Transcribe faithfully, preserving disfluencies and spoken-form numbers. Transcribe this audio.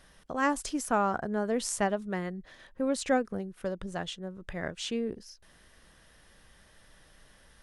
At last he saw another set of men who were struggling for the possession of a pair of shoes.